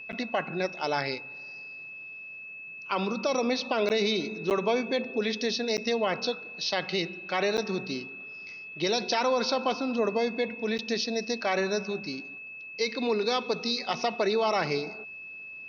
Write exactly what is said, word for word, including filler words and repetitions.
साठी पाठवण्यात आला आहे. अमृता रमेश पांगरे ही जोडबावी पेठ पोलीस स्टेशन येथे वाचक शाखेत कार्यरत होती. गेल्या चार वर्षापासून जोडबावी पेठ पोलीस स्टेशन येथे कार्यरत होती. एक मुलगा, पती असा परिवार आहे.